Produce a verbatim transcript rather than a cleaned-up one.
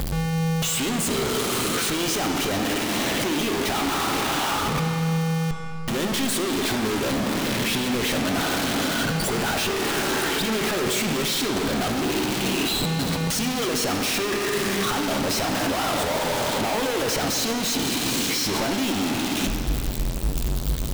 荀子《飞象篇》第六章。人之所以称为人，是因为什么呢？回答是，因为他有区别事物的能力。饥饿了想吃，寒冷了想暖和，劳累了想休息，喜欢利益。